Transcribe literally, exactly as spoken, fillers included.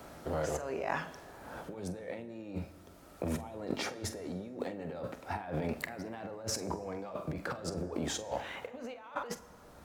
Right. So yeah. Was there any violent traits that you ended up having as an adolescent growing up because of what you saw? It was the opposite.